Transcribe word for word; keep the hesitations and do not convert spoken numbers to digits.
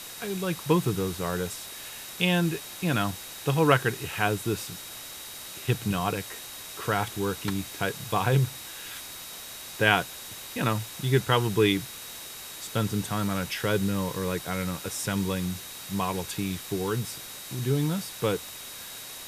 I like both of those artists. And, you know, the whole record it has this hypnotic, Kraftwerk-y type vibe that, you know, you could probably spend some time on a treadmill or, like, I don't know, assembling Model T Fords doing this. But